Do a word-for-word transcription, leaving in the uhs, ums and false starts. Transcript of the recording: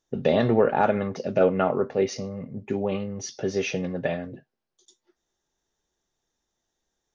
The band were adamant about not replacing Duane's position in the band.